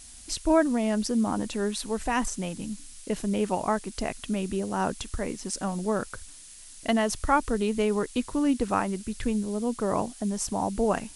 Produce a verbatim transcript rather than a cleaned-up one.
Explored rams and monitors were fascinating, if a naval architect may be allowed to praise his own work, and as property they were equally divided between the little girl and the small boy.